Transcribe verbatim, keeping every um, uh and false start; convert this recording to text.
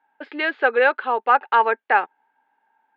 असल्यो सगळ्यो खावपाक आवडटा.